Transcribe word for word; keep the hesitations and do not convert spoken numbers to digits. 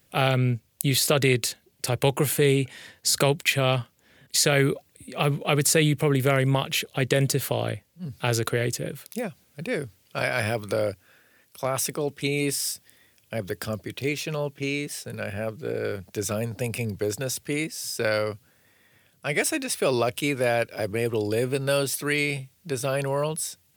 Um, you studied typography, sculpture. So I, I would say you probably very much identify mm. as a creative. Yeah, I do. I, I have the classical piece, I have the computational piece, and I have the design thinking business piece. So I guess I just feel lucky that I've been able to live in those three design worlds.